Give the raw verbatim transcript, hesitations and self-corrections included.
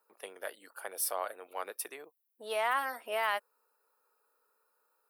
something that you kind of saw and wanted to do? Yeah, yeah.